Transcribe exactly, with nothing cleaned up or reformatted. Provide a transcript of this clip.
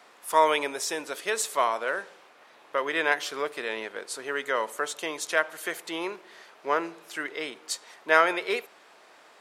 following in the sins of his father, but we didn't actually look at any of it. So here we go. First Kings chapter fifteen, one through eight. Now in the eighth